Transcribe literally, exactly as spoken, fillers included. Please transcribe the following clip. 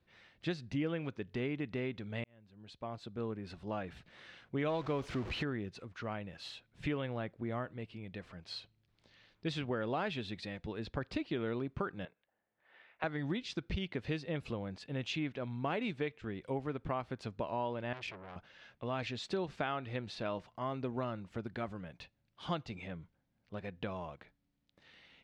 just dealing with the day-to-day demands and responsibilities of life, we all go through periods of dryness, feeling like we aren't making a difference. This is where Elijah's example is particularly pertinent. Having reached the peak of his influence and achieved a mighty victory over the prophets of Baal and Asherah, Elijah still found himself on the run for the government, hunting him like a dog.